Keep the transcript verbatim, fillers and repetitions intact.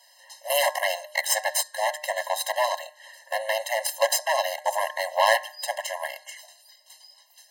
Neoprene exhibits good chemical stability and maintains flexibility over a wide temperature range.